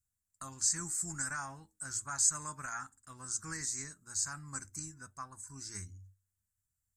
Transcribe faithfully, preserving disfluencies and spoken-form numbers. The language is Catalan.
El seu funeral es va celebrar a l'església de Sant Martí de Palafrugell.